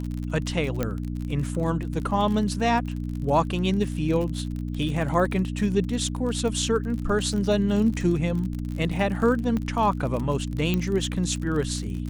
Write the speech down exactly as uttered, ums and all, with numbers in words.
a tailor, informed the Commons that, walking in the fields, he had hearkened to the discourse of certain persons unknown to him, and had heard them talk of a most dangerous conspiracy,